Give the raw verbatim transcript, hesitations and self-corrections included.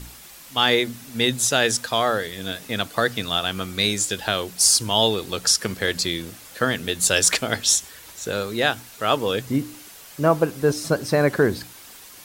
my mid-sized car in a in a parking lot, I'm amazed at how small it looks compared to current mid-sized cars. So yeah, probably. You, no, but this Santa Cruz,